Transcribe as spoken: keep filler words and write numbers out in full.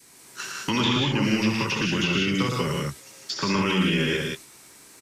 Но на сегодня мы уже прошли большие этапы становления